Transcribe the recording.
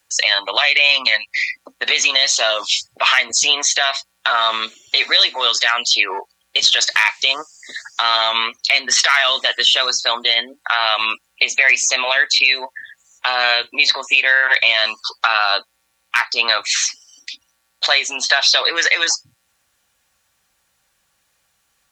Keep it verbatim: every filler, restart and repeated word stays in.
and the lighting and the busyness of behind the scenes stuff, um, it really boils down to it's just acting. Um, and the style that the show is filmed in um, is very similar to uh, musical theater and uh, acting of plays and stuff. So it was it was